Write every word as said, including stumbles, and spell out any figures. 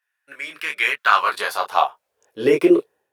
زمین کے get tower جیسا تھا، لیکن